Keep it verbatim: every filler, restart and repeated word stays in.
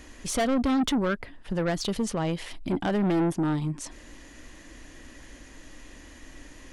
He settled down to work for the rest of his life in other men's mines.